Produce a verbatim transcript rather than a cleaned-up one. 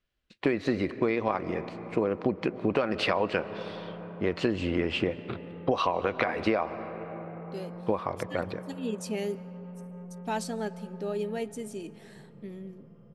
对自己的规划也做了不不断的调整，也自己也些不好的改掉。对，不好的改掉。像以前发生了挺多，因为自己嗯